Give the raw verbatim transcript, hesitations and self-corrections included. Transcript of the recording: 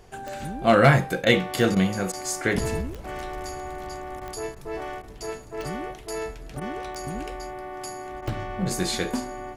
Alright, the egg killed me. That's great. What is this shit?